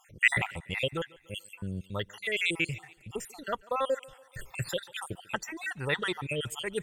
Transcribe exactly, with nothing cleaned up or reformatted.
and like, hey, listen up, bud. Watching it, they might know it's like